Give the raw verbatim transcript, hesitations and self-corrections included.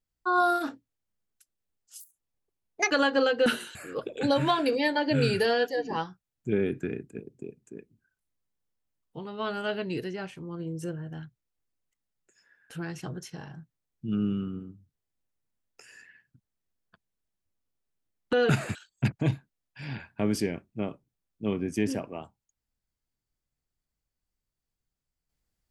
啊，那个那个那个《红楼梦》里面那个女的叫啥？对对对对对，《红楼梦》的那个女的叫什么名字来的？突然想不起来了。嗯，还不行，那那我就揭晓吧。